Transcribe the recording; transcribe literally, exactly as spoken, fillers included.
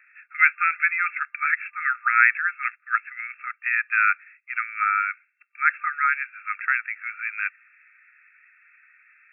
I've done videos for Black Star Riders, and of course who also did, uh, you know, uh, Black Star Riders is, I'm trying to think who's in that.